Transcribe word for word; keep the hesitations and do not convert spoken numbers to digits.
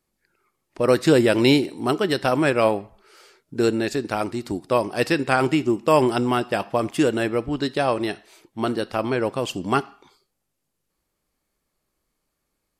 พอเราเชื่ออย่างนี้มันก็จะทำให้เราเดินในเส้นทางที่ถูกต้องไอ้เส้นทางที่ถูกต้องอันมาจากความเชื่อในพระพุทธเจ้าเนี่ยมันจะทำให้เราเข้าสู่มรรค